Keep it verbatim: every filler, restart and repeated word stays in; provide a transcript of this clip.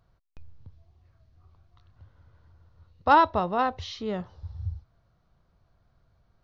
папа вообще